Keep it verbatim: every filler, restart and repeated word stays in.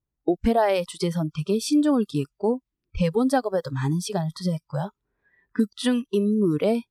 오페라의 주제 선택에 신중을 기했고 대본 작업에도 많은 시간을 투자했고요. 극중 인물의